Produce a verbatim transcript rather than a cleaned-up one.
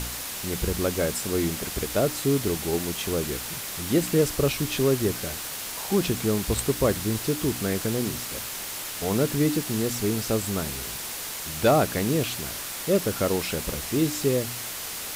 не предлагает свою интерпретацию другому человеку. Если я спрошу человека, хочет ли он поступать в институт на экономиста, он ответит мне своим сознанием: да, конечно, это хорошая профессия,